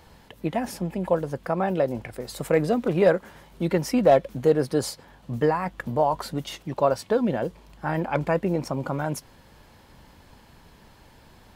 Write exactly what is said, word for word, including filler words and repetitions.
it has something called as a command line interface. So for example, here you can see that there is this black box which you call as terminal, and I'm typing in some commands.